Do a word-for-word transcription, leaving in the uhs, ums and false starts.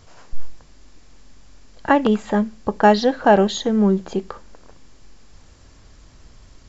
алиса покажи хороший мультик